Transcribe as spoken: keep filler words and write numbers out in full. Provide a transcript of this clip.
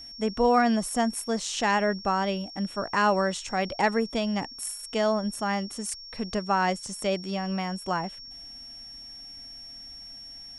They bore in the senseless, shattered body, and for hours tried everything that skill and scientists could devise to save the young man's life.